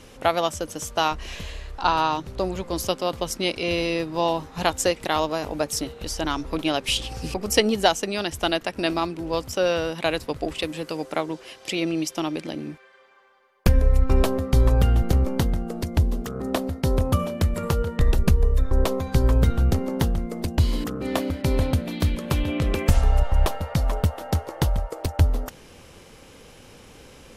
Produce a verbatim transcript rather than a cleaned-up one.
Pravila se cesta a to můžu konstatovat vlastně i o Hradci Králové obecně, že se nám hodně lepší. Pokud se nic zásadního nestane, tak nemám důvod Hradec opouštět, protože je to opravdu příjemné místo na bydlení.